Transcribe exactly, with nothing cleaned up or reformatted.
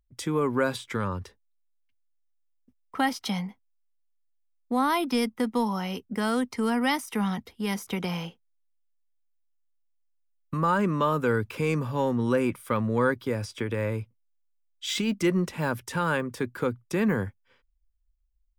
to a restaurant. Question. Why did the boy go to a restaurant yesterday? My mother came home late from work yesterday. She didn't have time to cook dinner.